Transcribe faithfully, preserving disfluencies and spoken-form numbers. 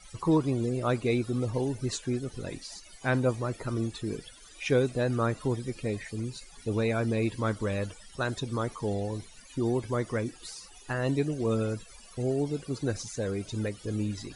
Accordingly, I gave them the whole history of the place, and of my coming to it, showed them my fortifications, the way I made my bread, planted my corn, cured my grapes, and, in a word, all that was necessary to make them easy.